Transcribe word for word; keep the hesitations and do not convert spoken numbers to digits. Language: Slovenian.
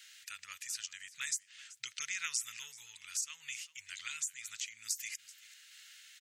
dva tisoč devetnajst doktoriral z nalogo o glasovnih in naglasnih značilnostih